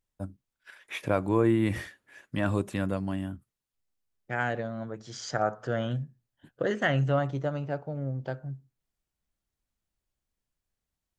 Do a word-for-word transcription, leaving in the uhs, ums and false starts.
Estragou aí minha rotina da manhã. Caramba, que chato, hein? Pois é, então aqui também tá com, tá com